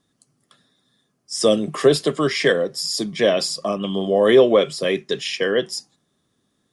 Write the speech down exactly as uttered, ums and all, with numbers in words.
Son Christopher Sharits suggests on the memorial website that Sharits